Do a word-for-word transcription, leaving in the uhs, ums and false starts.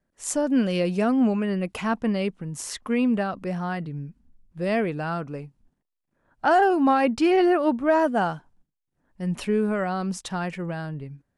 Suddenly, a young woman in a cap and apron screamed out behind him, very loudly, "Oh, my dear little brother!" and threw her arms tight around him.